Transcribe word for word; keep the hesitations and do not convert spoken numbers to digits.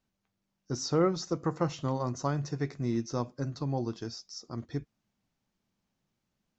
It serves the professional and scientific needs of entomologists and people